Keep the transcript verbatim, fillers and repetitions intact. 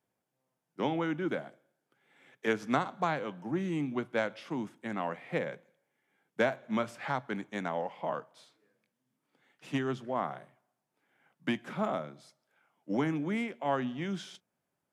The only way we do that is not by agreeing with that truth in our head. That must happen in our hearts. Here's why. Because when we are used